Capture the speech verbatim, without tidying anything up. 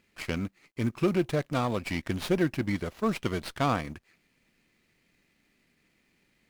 included technology considered to be the first of its kind